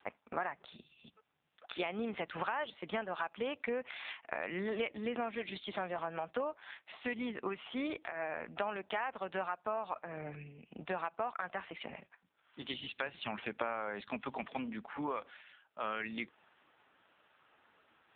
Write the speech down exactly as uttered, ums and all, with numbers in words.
voilà, qui, qui anime cet ouvrage, c'est bien de rappeler que euh, les, les enjeux de justice environnementaux se lisent aussi euh, dans le cadre de rapports, euh, de rapports intersectionnels. Et qu'est-ce qui se passe si on ne le fait pas? Est-ce qu'on peut comprendre du coup euh, les